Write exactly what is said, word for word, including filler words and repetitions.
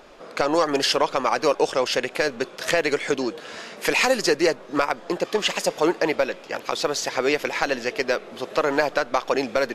كنوع من الشراكه مع دول اخرى والشركات خارج الحدود. في الحاله اللي زي دي مع انت بتمشي حسب قانون انهي بلد، يعني الحوسبه السحابيه في الحاله اللي زي كده بتضطر انها تتبع قوانين البلد